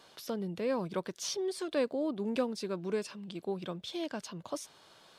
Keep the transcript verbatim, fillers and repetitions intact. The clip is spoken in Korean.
없었는데요. 이렇게 침수되고 농경지가 물에 잠기고 이런 피해가 참 컸습니다.